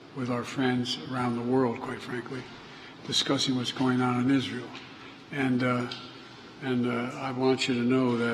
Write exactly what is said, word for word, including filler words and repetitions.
with our friends around the world, quite frankly, discussing what's going on in Israel. And, uh, and uh, I want you to know that